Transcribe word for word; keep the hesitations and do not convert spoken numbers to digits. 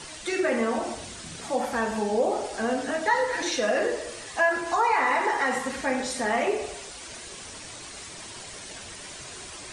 Dubenel, por favor, um, uh, dankeschön. Um, I am, as the French say,